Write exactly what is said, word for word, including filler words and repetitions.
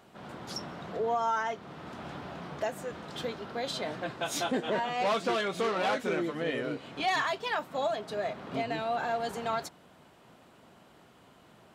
Well, that's a tricky question. Well, I was telling you it was sort of an accident for me. Yeah, I kind of fall into it. You know, I was in art